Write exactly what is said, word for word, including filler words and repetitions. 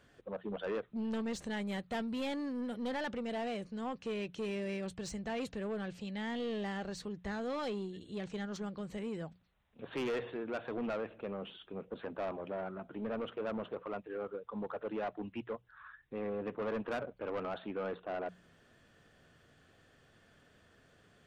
conocimos ayer. No me extraña. También no, no era la primera vez, ¿no?, que, que os presentáis, pero bueno, al final ha resultado y, y al final nos lo han concedido. Sí, es la segunda vez que nos que nos presentábamos. La, la primera nos quedamos, que fue la anterior convocatoria, a puntito eh, de poder entrar, pero bueno, ha sido esta la